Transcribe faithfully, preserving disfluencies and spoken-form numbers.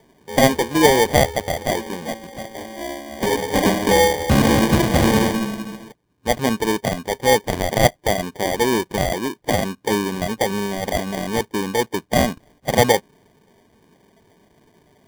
Dan beliau kata-kata ingat.รัฐมนตรีต่างประเทศสหรัฐแอนแครีกล่าววิจารณ์จีนหลังจากมีรายงานว่าจีนได้ติดตั้งระบบ